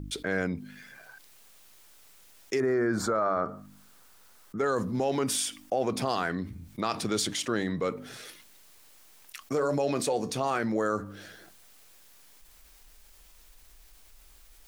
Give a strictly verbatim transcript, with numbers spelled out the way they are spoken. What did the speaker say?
And it is, uh, there are moments all the time, not to this extreme, but there are moments all the time where